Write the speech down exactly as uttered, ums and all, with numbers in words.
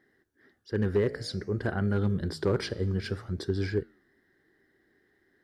Seine Werke sind unter anderem ins Deutsche, Englische, Französische